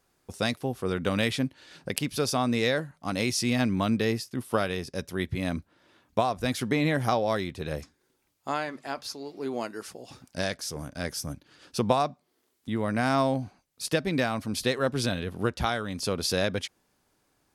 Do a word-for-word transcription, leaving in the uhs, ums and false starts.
thankful for their donation that keeps us on the air on A C N Mondays through Fridays at three p.m. Bob, thanks for being here. How are you today? I'm absolutely wonderful. Excellent, excellent. So, Bob, you are now stepping down from state representative, retiring, so to say. I bet